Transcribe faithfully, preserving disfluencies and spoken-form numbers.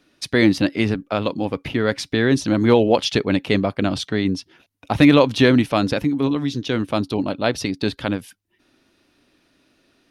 experience, and it is a, a lot more of a pure experience. And when we all watched it when it came back on our screens, I think a lot of Germany fans, I think a lot of the reason German fans don't like Leipzig is just kind of